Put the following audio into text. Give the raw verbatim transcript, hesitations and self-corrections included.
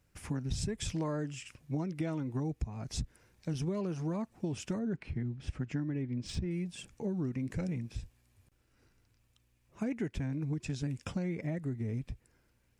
For the six large one-gallon grow pots, as well as rock wool starter cubes for germinating seeds or rooting cuttings. Hydroton, which is a clay aggregate,